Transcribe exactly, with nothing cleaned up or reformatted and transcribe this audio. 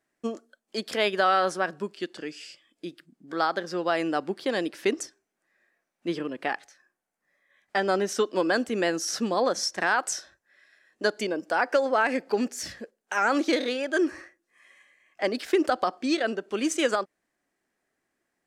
Ik krijg dat zwart boekje terug. Ik blader zo wat in dat boekje en ik vind die groene kaart. En dan is zo het moment in mijn smalle straat dat die een takelwagen komt aangereden. En ik vind dat papier en de politie is aan